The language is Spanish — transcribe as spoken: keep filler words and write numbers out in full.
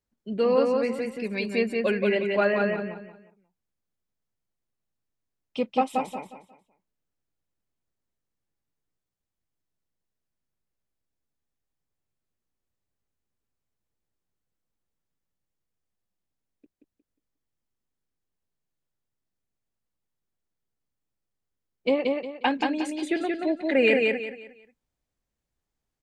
Dos veces que me dices olvidé el cuaderno. ¿Qué pasa? Eh, eh, Anthony, es que yo no puedo creer